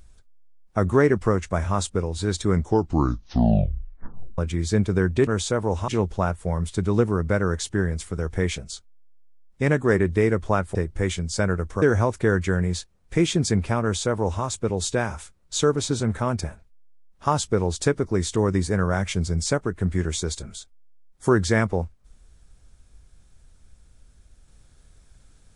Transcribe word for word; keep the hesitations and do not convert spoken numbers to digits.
A great approach by hospitals is to incorporate technologies into their digital several digital platforms to deliver a better experience for their patients. Integrated data platform, patient-centered approach. Their healthcare journeys, patients encounter several hospital staff, services and content. Hospitals typically store these interactions in separate computer systems. For example,